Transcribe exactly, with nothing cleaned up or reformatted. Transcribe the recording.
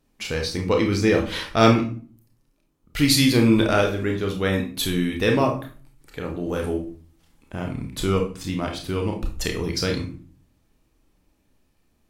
interesting, but he was there. Um, pre-season, uh, the Rangers went to Denmark, kind of low-level um, tour, three-match tour, not particularly exciting.